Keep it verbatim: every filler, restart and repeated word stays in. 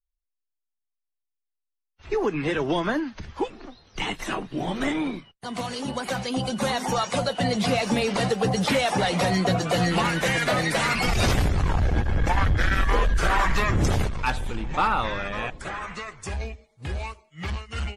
You wouldn't hit a woman. That's a woman? I'm pony, he wants something he can grab, so I pull up in the Jag, made weather with the jab, like dun dun dun dun dun dun dun dun. Has flipado, eh.